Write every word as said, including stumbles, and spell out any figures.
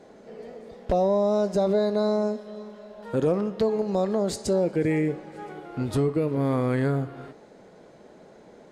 পাওয়া যাবে না। রন্তুং মনশ্চক্রে যোগমায়া